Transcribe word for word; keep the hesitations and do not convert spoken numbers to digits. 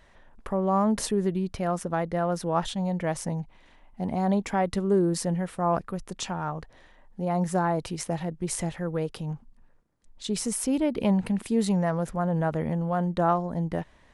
prolonged through the details of Idella's washing and dressing, and Annie tried to lose, in her frolic with the child, the anxieties that had beset her waking. She succeeded in confusing them with one another in one dull and de-